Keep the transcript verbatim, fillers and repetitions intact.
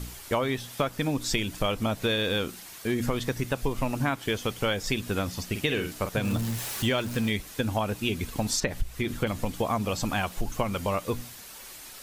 Jag har ju sagt emot Silt förut, men att eh, ifall vi ska titta på från de här tre så tror jag Silt är den som sticker ut. För att den mm. gör lite nytt, den har ett eget koncept till skillnad från två andra som är fortfarande bara upp